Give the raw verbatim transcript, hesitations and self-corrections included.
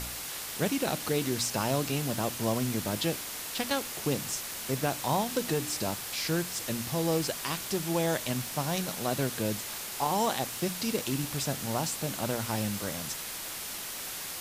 Ready to upgrade your style game without blowing your budget? Check out Quince. They've got all the good stuff, shirts and polos, activewear, and fine leather goods, all at fifty to eighty percent less than other high-end brands.